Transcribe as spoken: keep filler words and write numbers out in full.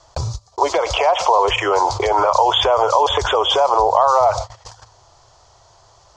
we've got a cash flow issue in in oh seven, oh six, oh seven. Our uh,